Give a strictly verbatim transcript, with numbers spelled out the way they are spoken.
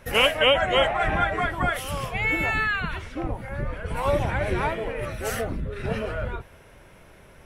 Good, good, good. Right, right, right, right, right. Yeah. Come on. Come on. One more. One more.